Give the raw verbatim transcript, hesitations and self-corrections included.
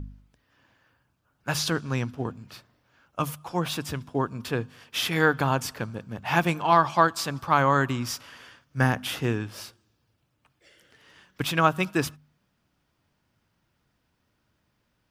That's certainly important. Of course it's important to share God's commitment, having our hearts and priorities match His. But you know, I think this